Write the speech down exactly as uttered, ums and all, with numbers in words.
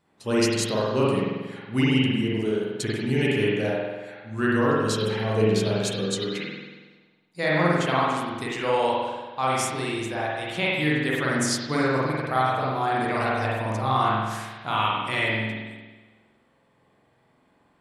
place to start looking. We need to be able to, to communicate that regardless of how they decide to start searching. Yeah, and one of the challenges with digital, obviously, is that they can't hear the difference when they're looking at the product online, they don't have the headphones on, um, and